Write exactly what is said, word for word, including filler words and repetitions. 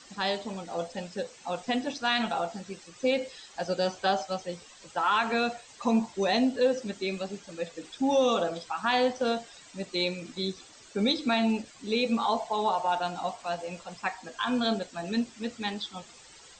Haltung und authentisch, authentisch sein oder Authentizität, also dass das, was ich sage, kongruent ist mit dem, was ich zum Beispiel tue oder mich verhalte, mit dem, wie ich für mich mein Leben aufbaue, aber dann auch quasi in Kontakt mit anderen, mit meinen Mitmenschen und